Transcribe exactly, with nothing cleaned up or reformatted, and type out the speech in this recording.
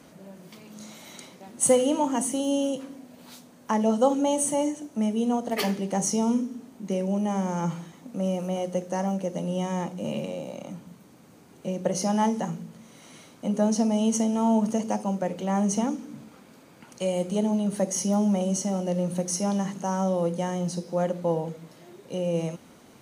Seguimos así. A los dos meses me vino otra complicación de una... Me, me detectaron que tenía eh, eh, presión alta. Entonces me dicen, no, usted está con preeclampsia, eh, tiene una infección, me dice, donde la infección ha estado ya en su cuerpo. Eh,